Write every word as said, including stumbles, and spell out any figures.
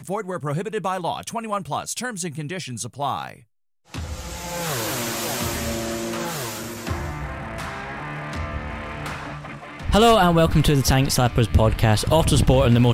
Void where prohibited by law. twenty-one plus. Terms and conditions apply. Hello and welcome to the Tank Slappers podcast, Autosport and the